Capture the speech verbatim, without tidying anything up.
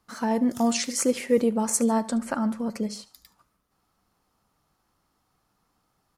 Heiden ausschließlich für die Wasserleitung verantwortlich.